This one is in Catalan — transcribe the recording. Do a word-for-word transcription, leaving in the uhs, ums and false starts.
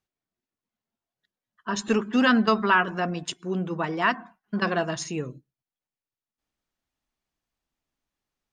Estructura en doble arc de mig punt dovellat, en degradació.